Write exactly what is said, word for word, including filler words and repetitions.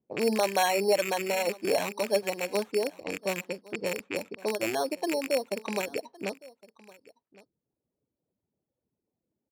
mi mamá y mi hermana estudiaban cosas de negocios, entonces, pues, yo decía así como de: "No, yo también voy a ser como ella", ¿no?